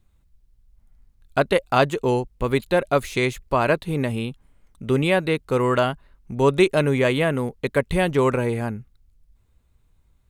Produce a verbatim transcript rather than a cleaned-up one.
ਅਤੇ ਅੱਜ ਉਹ ਪਵਿੱਤਰ ਅਵਸ਼ੇਸ਼ ਭਾਰਤ ਹੀ ਨਹੀਂ, ਦੁਨੀਆ ਦੇ ਕਰੋੜਾਂ ਬੋਧੀ ਅਨੁਯਾਈਆਂ ਨੂੰ ਇਕੱਠਿਆਂ ਜੋੜ ਰਹੇ ਹਨ।